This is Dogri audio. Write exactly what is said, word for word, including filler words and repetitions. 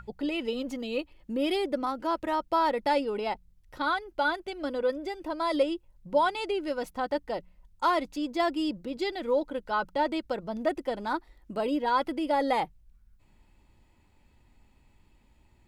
उक्कले रेंज ने मेरे दमागा परा भार हटाई ओड़ेआ ऐ। खान पान ते मनोरंजन थमां लेई बौह्ने दी व्यवस्था तक्कर, हर चीजा गी बिजन रोक रकाबटा दे प्रबंधत करना बड़ी राहत दी गल्ल ऐ।